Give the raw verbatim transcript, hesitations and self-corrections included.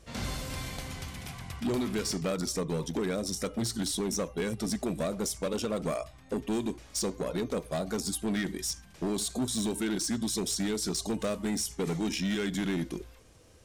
E a Universidade Estadual de Goiás está com inscrições abertas e com vagas para Jaraguá. Ao todo, são quarenta vagas disponíveis. Os cursos oferecidos são Ciências Contábeis, Pedagogia e Direito.